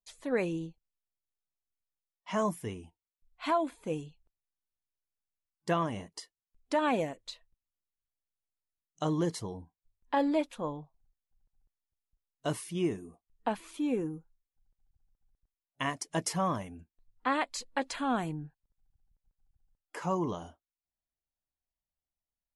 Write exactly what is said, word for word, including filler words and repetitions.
Three. Healthy. Healthy. Diet. Diet. A little. A little. A few. A few. At a time. At a time. Cola.